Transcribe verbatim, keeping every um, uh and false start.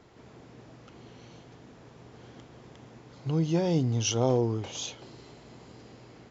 ну я и не жалуюсь